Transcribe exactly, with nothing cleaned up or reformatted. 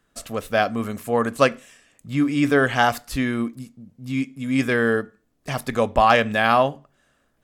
with that moving forward. It's like you either have to you you either have to go buy him now